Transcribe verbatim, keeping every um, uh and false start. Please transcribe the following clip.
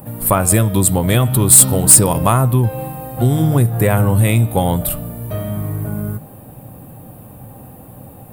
fazendo dos momentos com o seu amado um eterno reencontro.